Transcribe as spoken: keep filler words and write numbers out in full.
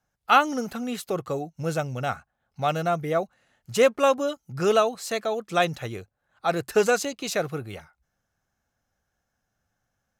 आं नोंथांनि स्ट'रखौ मोजां मोना मानोना बेयाव जेब्लाबो गोलाव चेकआउट लाइन थायो आरो थोजासे केशियारफोर गैया।